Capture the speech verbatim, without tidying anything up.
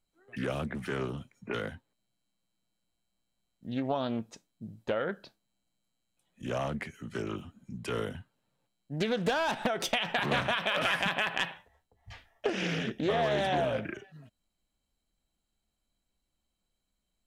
Jag vill dö. You want dirt? Jag vill dö. Du vill dö? Okej. Yeah.